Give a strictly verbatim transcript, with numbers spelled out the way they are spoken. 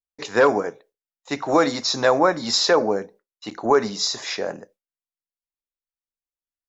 d awal, tikwal yettnawal yessawal, tikwal yessefcal.